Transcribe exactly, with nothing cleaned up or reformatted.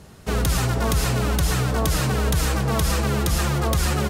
walking, walking, walking, walking.